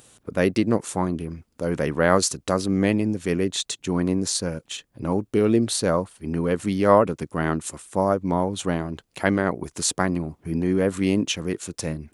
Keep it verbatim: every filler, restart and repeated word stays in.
But they did not find him, though they roused a dozen men in the village to join in the search, and old Bill himself, who knew every yard of the ground for five miles round, came out with the spaniel, who knew every inch of it for ten.